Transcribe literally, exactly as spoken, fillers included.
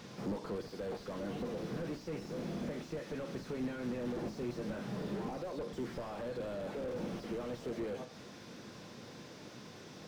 What course today was gone in? How do you see things shaping up between now and the end of the season then? I don't look too far ahead, uh, to be honest with you.